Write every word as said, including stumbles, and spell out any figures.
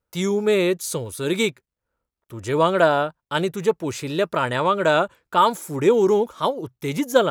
ती उमेद संसर्गीक! तुजे वांगडा आनी तुज्या पोशिल्ल्या प्राण्यावांगडा काम फुडें व्हरूंक हांव उत्तेजीत जालां.